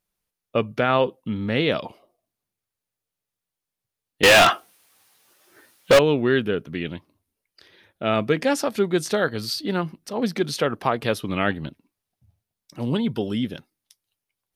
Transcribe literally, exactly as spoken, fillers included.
about mayo. Yeah. Got a little weird there at the beginning. Uh, but it got off to a good start because, you know, it's always good to start a podcast with an argument. And when you believe in.